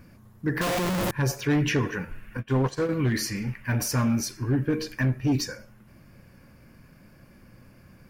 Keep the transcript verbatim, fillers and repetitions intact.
The couple has three children, a daughter, Lucy, and sons Rupert and Peter.